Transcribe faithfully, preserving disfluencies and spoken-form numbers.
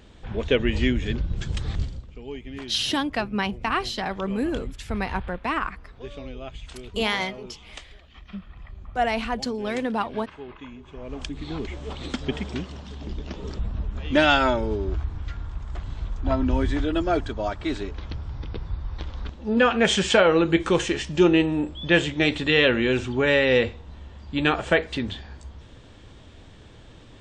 whatever he's using. So all you can use chunk of my fascia removed from my upper back. This only lasts for and but I had to learn about what fourteen, so I don't think he does particularly. No. No noisier than a motorbike, is it? Not necessarily, because it's done in designated areas where you're not affected.